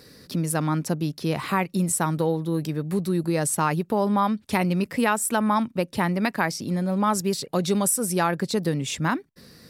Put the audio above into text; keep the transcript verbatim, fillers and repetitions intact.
Kimi zaman tabii ki her insanda olduğu gibi bu duyguya sahip olmam, kendimi kıyaslamam ve kendime karşı inanılmaz bir acımasız yargıca dönüşmem.